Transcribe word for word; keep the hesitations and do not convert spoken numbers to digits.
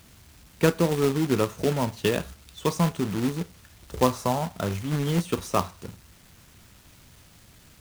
quatorze rue de la Fromentieре, soixante-douze, trois cents à Juigné-sur-Sarthe